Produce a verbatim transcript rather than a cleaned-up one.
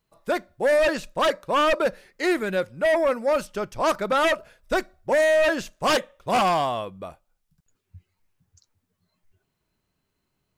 Thick Boys Fight Club, even if no one wants to talk about Thick Boys Fight Club.